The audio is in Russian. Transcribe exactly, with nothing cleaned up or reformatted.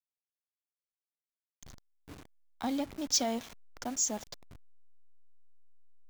олег митяев концерт